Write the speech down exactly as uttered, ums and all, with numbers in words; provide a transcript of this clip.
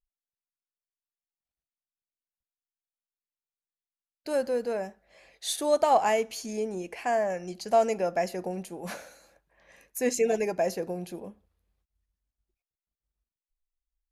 对对对，说到 I P，你看，你知道那个白雪公主，最新的那个白雪公主，